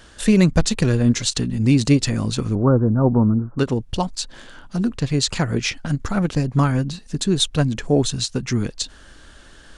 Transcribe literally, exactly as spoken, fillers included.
Feeling particularly interested in these details of the worthy nobleman's little plot, I looked at his carriage and privately admired the two splendid horses that drew it.